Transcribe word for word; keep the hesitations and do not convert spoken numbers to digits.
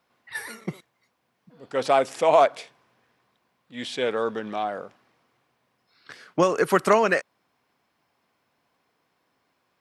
Because I thought you said Urban Meyer. Well, if we're throwing it